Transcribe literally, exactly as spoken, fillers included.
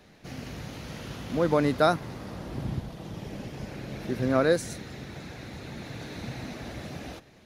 Muy bonita. Sí, señores.